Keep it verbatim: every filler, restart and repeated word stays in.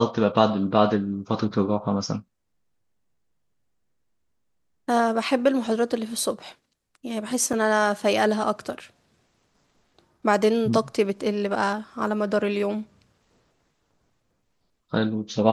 تبقى بعد بعد فترة الراحة مثلا؟ أه بحب المحاضرات اللي في الصبح، يعني بحس ان انا فايقة لها اكتر. بعدين طاقتي بتقل بقى على مدار اليوم. حلو بصراحة.